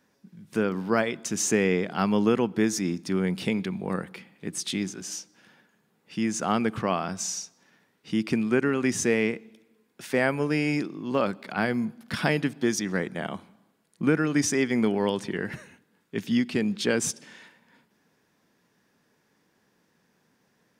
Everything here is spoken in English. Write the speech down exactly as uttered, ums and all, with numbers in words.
the right to say, I'm a little busy doing kingdom work. It's Jesus. He's on the cross. He can literally say, family, look, I'm kind of busy right now. Literally saving the world here. If you can just